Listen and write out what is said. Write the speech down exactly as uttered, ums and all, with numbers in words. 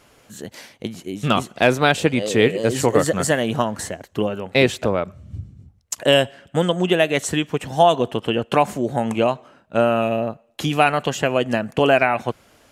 egy, egy, Na, ez már segítség, ez sokaknak. Zenei hangszer tulajdonképpen. És tovább. Mondom, úgy a legegyszerűbb, hogy hallgatod, hogy a trafó hangja kívánatos-e vagy nem, tolerálható